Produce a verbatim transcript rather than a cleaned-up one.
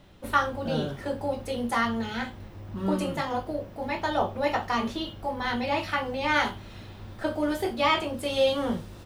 ฟังกูดิคือกูจริงจังนะกูจริงจังแล้วกูกูไม่ตลกด้วยกับการที่กูมาไม่ได้ครั้งเนี้ยคือกูรู้สึกแย่จริงๆ